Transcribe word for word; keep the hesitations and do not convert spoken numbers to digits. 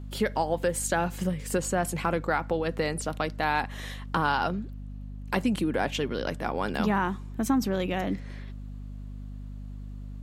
all this stuff, like success and how to grapple with it and stuff like that. Um, I think you would actually really like that one, though. Yeah, that sounds really good.